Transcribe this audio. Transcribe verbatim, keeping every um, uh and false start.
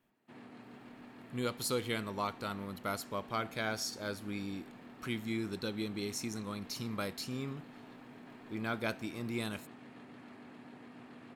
New episode here on the Locked On Women's Basketball Podcast as we preview the W N B A season going team by team. We've now got the Indiana